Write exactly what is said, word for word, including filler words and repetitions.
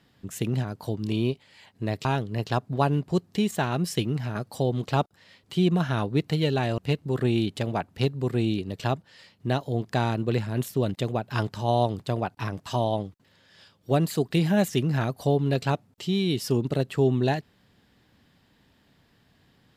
สิงหาคมนี้นะครับนะครับวันพุธที่สามสิงหาคมครับที่มหาวิทยาลัยเพชรบุรีจังหวัดเพชรบุรีนะครับณองค์การบริหารส่วนจังหวัดอ่างทองจังหวัดอ่างทองวันศุกร์ที่ห้าสิงหาคมนะครับที่ศูนย์ประชุมและ